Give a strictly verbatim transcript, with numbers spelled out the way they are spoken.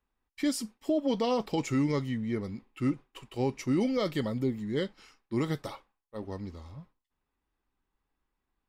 피에스포보다 더 조용하기 위해 만, 도, 더 조용하게 만들기 위해 노력했다라고 합니다.